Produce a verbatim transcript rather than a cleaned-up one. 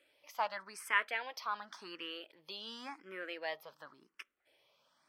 Excited, we sat down with Tom and Katie, the newlyweds of the week.